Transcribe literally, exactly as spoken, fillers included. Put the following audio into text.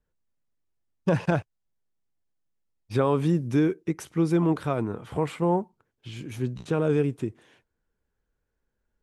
J'ai envie de exploser mon crâne. Franchement, je je vais te dire la vérité.